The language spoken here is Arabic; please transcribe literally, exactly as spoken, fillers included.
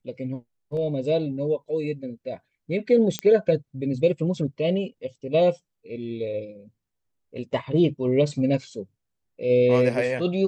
لكن هو ما زال ان هو قوي جدا وبتاع. يمكن المشكله كانت بالنسبه لي في الموسم الثاني اختلاف ال- التحريك والرسم نفسه. اه، آه، دي حقيقة. الاستوديو